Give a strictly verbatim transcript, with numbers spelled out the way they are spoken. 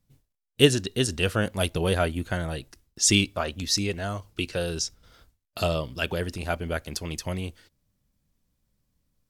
is it is it different, like the way how you kind of like see like you see it now, because um like when everything happened back in twenty twenty,